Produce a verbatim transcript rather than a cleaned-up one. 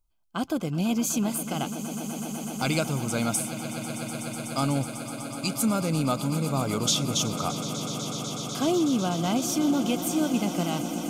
後でメールしますから。ありがとうございます。あの、いつまでにまとめればよろしいでしょうか。会議は来週の月曜日だから、